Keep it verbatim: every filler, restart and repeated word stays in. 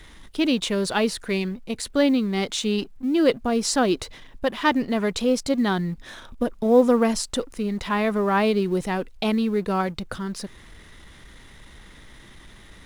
Kitty chose ice cream, explaining that she knew it by sight, but hadn't never tasted none, but all the rest took the entire variety without any regard to consequences.